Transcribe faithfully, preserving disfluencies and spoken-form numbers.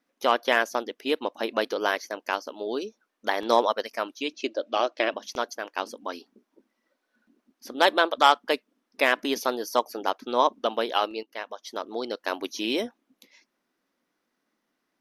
cho cha son để phiếp một hay bay đô la năm cao sợ muối đại nom ở bên Campuchia trên tận đó cá bọc nó năm cao sợ bay sầm nay ban bắt đầu cái cá pi son để sọc sầm đạp nó đầm bay ở miền cá bọc nó muối ở Campuchia